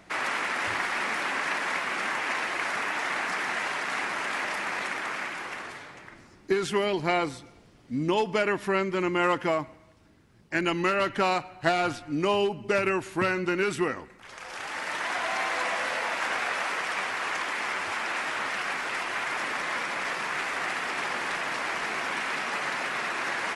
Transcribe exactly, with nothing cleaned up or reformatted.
Israel has no better friend than America, and America has no better friend than Israel.